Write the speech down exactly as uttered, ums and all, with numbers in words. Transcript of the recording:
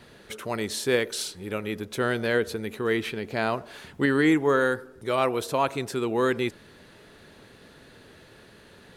twenty-six, you don't need to turn there, it's in the creation account. We read where God was talking to the Word, and he